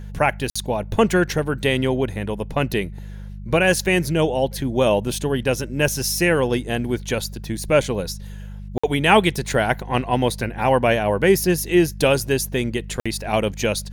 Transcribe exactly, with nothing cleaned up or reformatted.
Practice squad punter Trevor Daniel would handle the punting. But as fans know all too well, the story doesn't necessarily end with just the two specialists. What we now get to track on almost an hour-by-hour basis is, does this thing get traced out of just